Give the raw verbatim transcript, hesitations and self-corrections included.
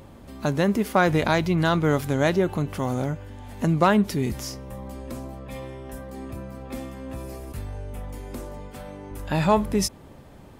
Identify the I D number of the radio controller and bind to it. I hope this